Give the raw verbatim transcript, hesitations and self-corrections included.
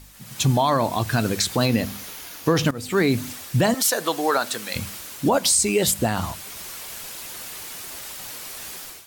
Tomorrow I'll kind of explain it. Verse number three, then said the Lord unto me, what seest thou?